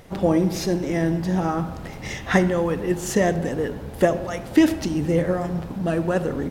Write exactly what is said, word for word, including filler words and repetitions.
points, and, and uh, I know it, it said that it felt like fifty there on my weather report.